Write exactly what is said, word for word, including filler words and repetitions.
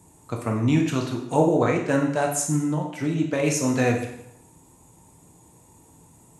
go from neutral to overweight, and that's not really based on the